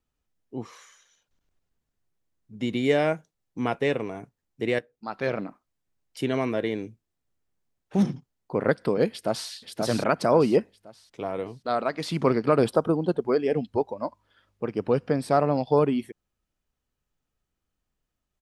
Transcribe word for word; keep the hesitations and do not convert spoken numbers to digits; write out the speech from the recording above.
Uf, diría materna. Diría Materna. chino mandarín. Uf, correcto, ¿eh? Estás, estás en racha hoy, ¿eh? Estás... Claro. La verdad que sí, porque claro, esta pregunta te puede liar un poco, ¿no? Porque puedes pensar a lo mejor y dices,